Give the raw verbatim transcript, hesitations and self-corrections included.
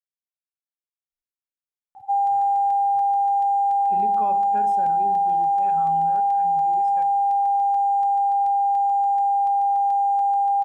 Helicopter service built a hangar and base at